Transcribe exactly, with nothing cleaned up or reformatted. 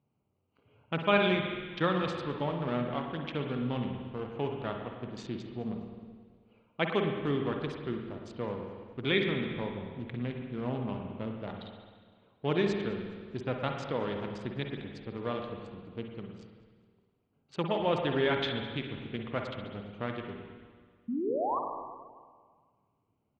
And finally, journalists were going around offering children money for a photograph of the deceased woman. I couldn't prove or disprove that story, but later in the programme you can make up your own mind about that. What is true is that that story had a significance for the relatives of the victims. So what was the reaction of people who'd been questioned about the tragedy?